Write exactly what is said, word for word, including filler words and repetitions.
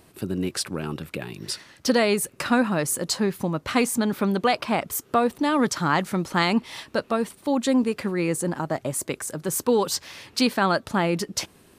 for the next round of games. Today's co-hosts are two former pacemen from the Black Caps, both now retired from playing, but both forging their careers in other aspects of the sport. Geoff Ellett played